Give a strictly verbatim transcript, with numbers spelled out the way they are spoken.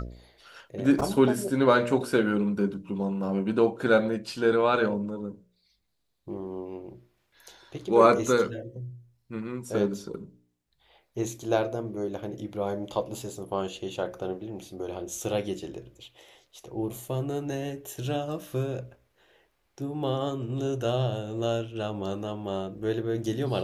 Bir E, de ama solistini ben çok seviyorum Dedüplüman'ın abi. Bir de o klarnetçileri var ya onların. hmm, peki Bu böyle hatta eskilerden, hı hı, söyle evet, söyle. eskilerden böyle hani İbrahim Tatlıses'in falan şey şarkılarını bilir misin? Böyle hani sıra geceleridir. İşte Urfa'nın etrafı dumanlı dağlar aman aman. Böyle böyle geliyor mu